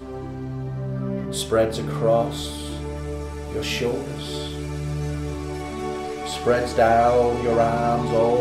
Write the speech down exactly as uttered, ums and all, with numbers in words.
spreads across your shoulders, spreads down your arms all